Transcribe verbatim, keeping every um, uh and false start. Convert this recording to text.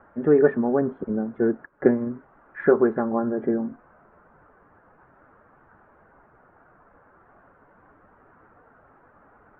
就一个什么问题呢？就是跟社会相关的这种，